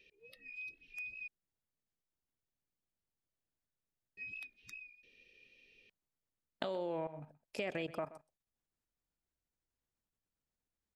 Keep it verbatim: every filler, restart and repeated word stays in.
Oh, qué rico.